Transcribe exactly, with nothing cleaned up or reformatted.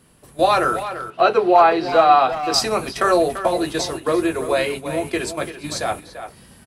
Water. Otherwise, uh, the sealant material will probably just erode it away. You won't get as much use out of it.